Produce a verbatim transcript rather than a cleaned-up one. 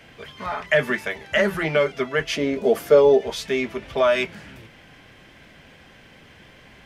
Wow. Everything. Every note that Richie or Phil or Steve would play,